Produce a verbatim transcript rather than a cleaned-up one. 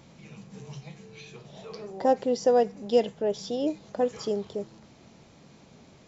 как рисовать герб россии картинки